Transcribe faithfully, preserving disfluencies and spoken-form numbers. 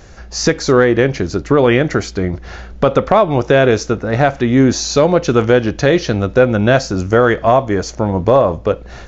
six or eight inches. It's really interesting. But the problem with that is that they have to use so much of the vegetation that then the nest is very obvious from above. But